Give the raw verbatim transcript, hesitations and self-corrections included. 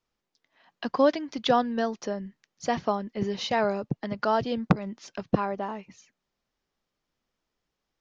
According to John Milton, Zephon is a cherub and a guardian prince of paradise.